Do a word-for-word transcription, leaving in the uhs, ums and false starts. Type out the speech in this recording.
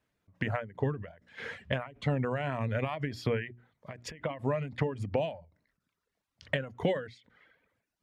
behind the quarterback. And I turned around, and obviously I take off running towards the ball. And of course,